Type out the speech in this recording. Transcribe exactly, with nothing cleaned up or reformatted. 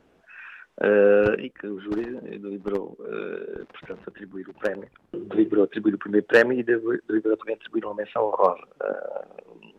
uh, e que o júri deliberou, uh, portanto, atribuir o prémio, deliberou atribuir o primeiro prémio e deliberou também atribuir uma menção honrosa. Uh,